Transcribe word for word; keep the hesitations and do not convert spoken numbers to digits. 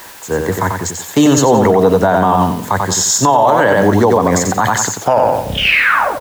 det faktiskt finns områden där man faktiskt snarare borde jobba med sin acceptans.